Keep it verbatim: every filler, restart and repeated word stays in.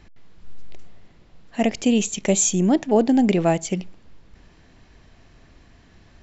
характеристика симат водонагреватель